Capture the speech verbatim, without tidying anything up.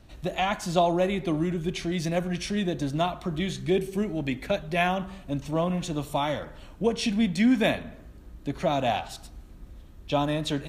The axe is already at the root of the trees, and every tree that does not produce good fruit will be cut down and thrown into the fire. What should we do then?" the crowd asked. John answered,